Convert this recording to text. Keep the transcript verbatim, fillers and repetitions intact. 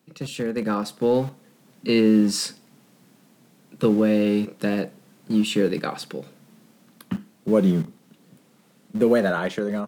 To share the gospel is the way that you share the gospel. What do you... The way that I share the gospel?